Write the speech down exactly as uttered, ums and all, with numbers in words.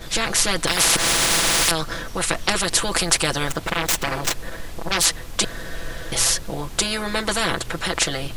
Jack said that I and were forever talking together of the plant stand. It was, do this, or do you remember that, perpetually?